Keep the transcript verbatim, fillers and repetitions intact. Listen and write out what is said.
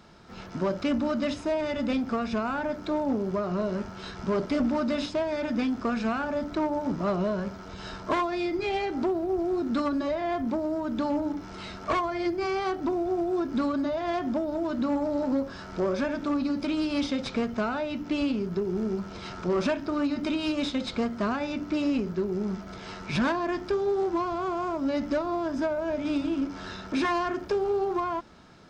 Бо ти будеш, серденько, жартувать, бо ти будеш, серденько, жартувать. Ой, не буду, не буду, ой, не буду, не буду, пожартую трішечки та й піду, пожартую трішечки та й піду. Жартували до зорі, жартували.